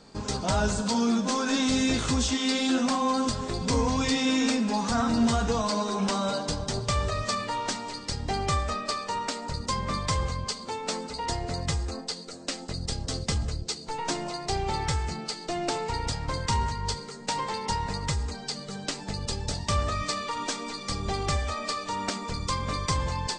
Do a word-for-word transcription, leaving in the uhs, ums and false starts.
از بلبلی خوشی ها بوی محمد آمد،